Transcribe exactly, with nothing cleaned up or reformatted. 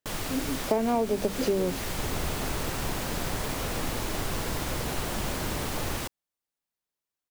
Канал детективов.